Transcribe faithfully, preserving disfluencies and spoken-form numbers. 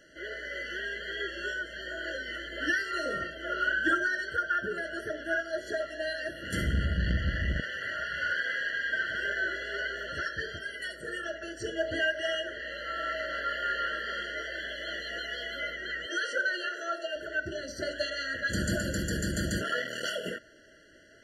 Take that ass.